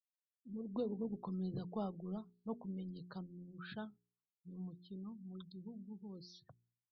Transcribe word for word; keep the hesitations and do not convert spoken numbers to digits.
mu rwego rwo gukomeza kwagura no kumenyekanisha uyu mukino mu gihugu hose